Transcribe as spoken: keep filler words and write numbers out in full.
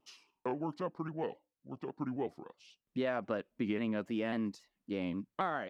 it worked out pretty well. Worked out pretty well for us. Yeah, but beginning of the end game. All right.